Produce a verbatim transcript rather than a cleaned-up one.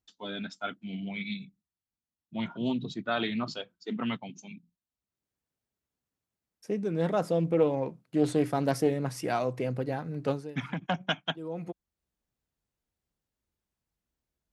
pueden estar como muy, muy juntos y tal, y no sé, siempre me confundo. Sí, tenés razón, pero yo soy fan de hace demasiado tiempo ya, entonces llegó un punto